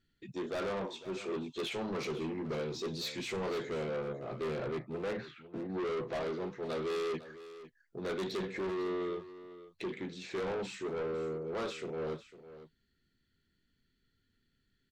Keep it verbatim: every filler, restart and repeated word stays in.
des valeurs un petit peu sur l'éducation. Moi, j'avais eu bah, cette discussion avec, euh, avec avec mon ex où, euh, par exemple, on avait on avait quelques quelques différences sur euh, ouais sur euh,